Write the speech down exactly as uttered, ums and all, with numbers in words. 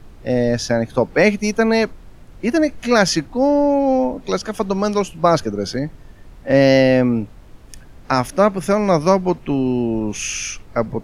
ε, σε ανοιχτό παίχτη. Ήτανε, ήτανε κλασικό, κλασικά fundamentals του μπάσκετ, ρε, εσύ. Ε, αυτά που θέλω να δω από τους, από